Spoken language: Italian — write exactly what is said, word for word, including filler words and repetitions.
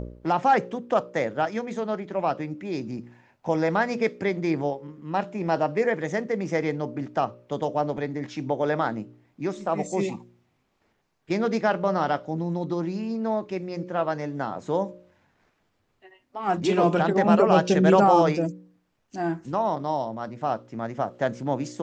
la fa è tutto a terra. Io mi sono ritrovato in piedi con le mani che prendevo. Martì, ma davvero hai presente miseria e nobiltà? Totò quando prende il cibo con le mani. Io stavo sì, così, sì. pieno di carbonara, con un odorino che mi entrava nel naso. Immagino, perché tante parolacce, però poi... Eh. No, no, ma di fatti, ma di fatti. Anzi, mo ho visto